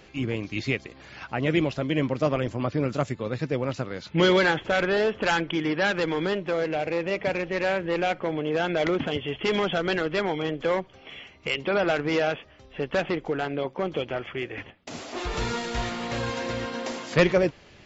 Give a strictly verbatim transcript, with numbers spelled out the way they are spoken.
y veintisiete. Añadimos también en portada la información del tráfico. D G T, buenas tardes. Muy buenas tardes. Tranquilidad de momento en la red de carreteras de la Comunidad Andaluza. Insistimos, al menos de momento, en todas las vías se está circulando con total fluidez. Cerca de